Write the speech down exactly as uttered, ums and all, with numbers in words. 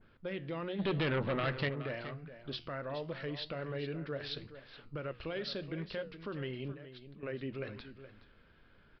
They had gone into dinner when I came down, despite all the haste I made in dressing, but a place had been kept for me next to Lady Linton.